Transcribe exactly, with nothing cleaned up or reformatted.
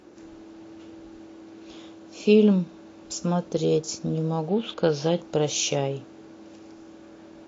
фильм смотреть не могу сказать прощай